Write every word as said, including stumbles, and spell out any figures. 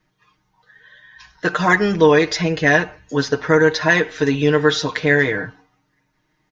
The Carden Loyd tankette was the prototype for the universal carrier.